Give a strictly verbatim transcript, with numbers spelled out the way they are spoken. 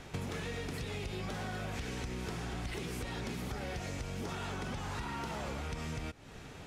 Redeemer, he set me free. Whoa, whoa.